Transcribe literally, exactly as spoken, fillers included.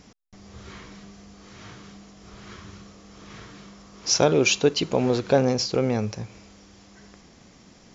салют что типа музыкальные инструменты